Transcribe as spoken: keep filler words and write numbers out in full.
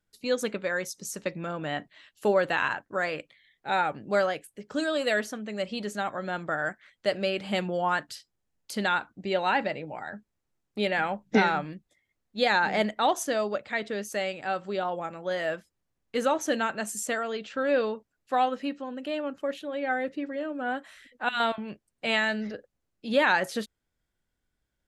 feels like a very specific moment for that, right? Um, where like clearly there is something that he does not remember that made him want to not be alive anymore, you know? Yeah. Um, yeah. yeah. And also what Kaito is saying of we all want to live is also not necessarily true for all the people in the game, unfortunately, R I P Ryoma. Um, and yeah, it's just